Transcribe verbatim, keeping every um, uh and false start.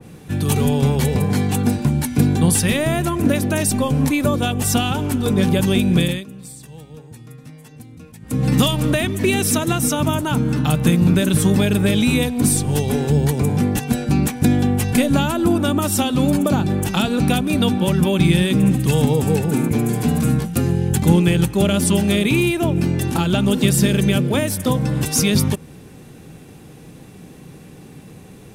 No sé dónde está escondido danzando en el llano inmenso, donde empieza la sabana a tender su verde lienzo, que la luna más alumbra al camino polvoriento. Con el corazón herido al anochecer me acuesto, si estoy